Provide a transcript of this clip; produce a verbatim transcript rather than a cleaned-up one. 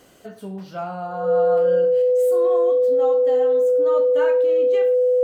sercu żal, smutno tęskno takiej dziewczyny.